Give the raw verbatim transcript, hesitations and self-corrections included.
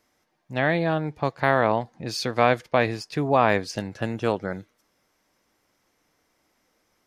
Narayan Pokharel is survived by his two wives and ten children.